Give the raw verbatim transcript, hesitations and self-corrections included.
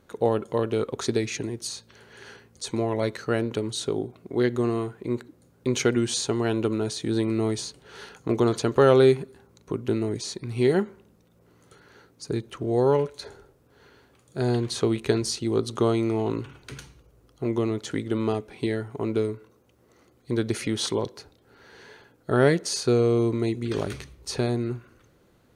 or or the oxidation. It's it's more like random. So we're gonna in introduce some randomness using noise. I'm gonna temporarily put the noise in here, set it to world, and so we can see what's going on. I'm gonna tweak the map here on the in the diffuse slot. All right, so maybe like ten.